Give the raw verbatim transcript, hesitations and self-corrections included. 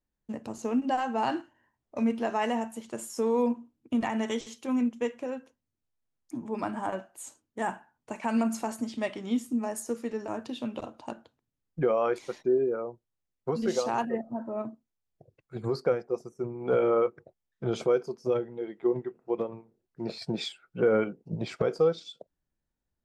Personen da waren. Und mittlerweile hat sich das so in eine Richtung entwickelt, wo man halt, ja, da kann man es fast nicht mehr genießen, weil es so viele Leute schon dort hat. Ja, ich verstehe, ja. Ich Finde wusste ich gar nicht, dass, schade, aber ich wusste gar nicht, dass es in, äh, in der Schweiz sozusagen eine Region gibt, wo dann nicht, nicht, äh, nicht Schweizerisch